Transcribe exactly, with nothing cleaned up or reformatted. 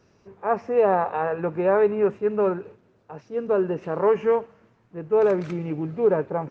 hace a, a lo que ha venido siendo, haciendo al desarrollo de toda la vitivinicultura,